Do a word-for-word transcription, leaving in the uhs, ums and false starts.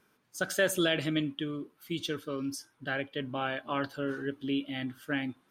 Success led him into feature films, directed by Arthur Ripley and Frank